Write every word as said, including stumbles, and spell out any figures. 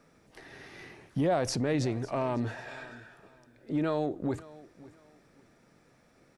Yeah, it's amazing. Um, you know, with